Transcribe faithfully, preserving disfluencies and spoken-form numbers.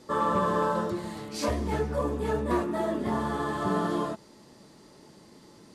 善良姑娘。